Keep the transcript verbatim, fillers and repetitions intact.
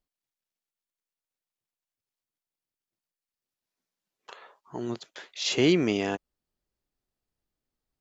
Anladım. Şey mi ya?